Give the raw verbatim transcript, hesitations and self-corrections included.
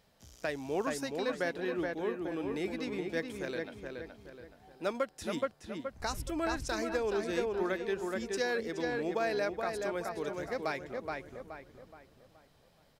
তাই মোটরসাইকেলের ব্যাটারির উপর কোনো নেগেটিভ ইমপ্যাক্ট ফেলে না। নাম্বার থ্রি, কাস্টমারের চাহিদা অনুযায়ী প্রোডাক্টের ফিচার এবং মোবাইল অ্যাপ কাস্টমাইজ করে থাকে বাইক।